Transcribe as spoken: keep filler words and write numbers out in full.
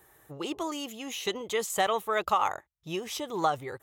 We believe you shouldn't just settle for a car. You should love your car.